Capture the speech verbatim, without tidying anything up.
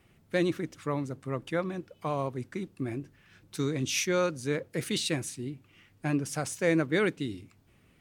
benefit from the procurement of equipment to ensure the efficiency and sustainability